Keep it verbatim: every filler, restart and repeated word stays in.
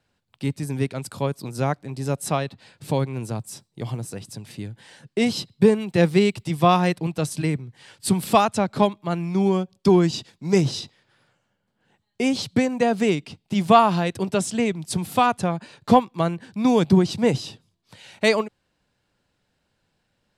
geht diesen Weg ans Kreuz und sagt in dieser Zeit folgenden Satz, Johannes sechzehn vier. Ich bin der Weg, die Wahrheit und das Leben. Zum Vater kommt man nur durch mich. Ich bin der Weg, die Wahrheit und das Leben. Zum Vater kommt man nur durch mich. Hey, und